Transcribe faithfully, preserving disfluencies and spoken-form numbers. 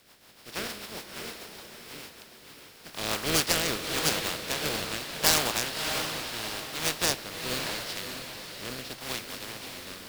我觉得如果可以的话，呃，如果将来有机会的话，但是我们当然我还是希望就是因为在很多年前，人们是通过有的认识的